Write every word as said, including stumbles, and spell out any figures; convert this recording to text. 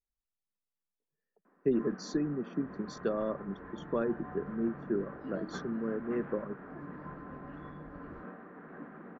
He had seen the shooting star and was persuaded that a meteorite lay somewhere nearby.